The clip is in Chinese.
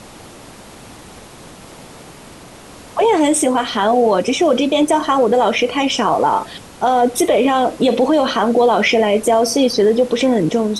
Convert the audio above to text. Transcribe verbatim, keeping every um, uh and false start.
我也很喜欢韩舞，只是我这边教韩舞的老师太少了，呃，基本上也不会有韩国老师来教，所以学的就不是很正